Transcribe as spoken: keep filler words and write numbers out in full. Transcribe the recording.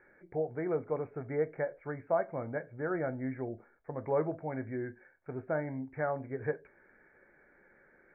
Port Vila's got a severe Cat three cyclone. That's very unusual from a global point of view for the same town to get hit